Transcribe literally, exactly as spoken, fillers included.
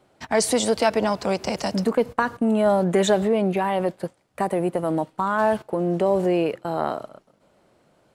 Arsye që do t'japin autoritetet? Duket pak një deja vu e ngjarjeve të katër viteve më parë, ku ndodhi